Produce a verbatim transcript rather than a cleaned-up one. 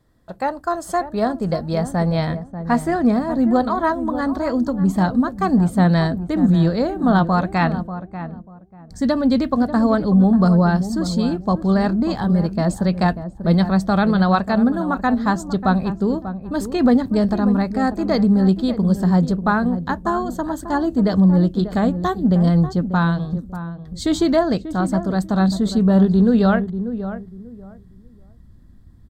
Kan konsep yang tidak biasanya. Hasilnya, ribuan orang mengantre untuk bisa makan di sana. Tim V O A melaporkan. Sudah menjadi pengetahuan umum bahwa sushi populer di Amerika Serikat. Banyak restoran menawarkan menu makan khas Jepang itu, meski banyak di antara mereka tidak dimiliki pengusaha Jepang atau sama sekali tidak memiliki kaitan dengan Jepang. Sushi Delic, salah satu restoran sushi baru di New York,